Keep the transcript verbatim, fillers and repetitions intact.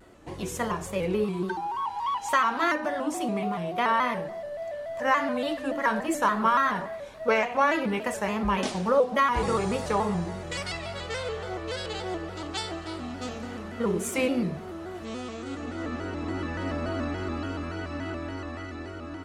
อิสระเสรีสามารถบรรลุสิ่งใหม่ๆได้พลังนี้คือพลังที่สามารถแหวกว่ายอยู่ในกระแสใหม่ของโลกได้โดยไม่จมหลู่ซิ่น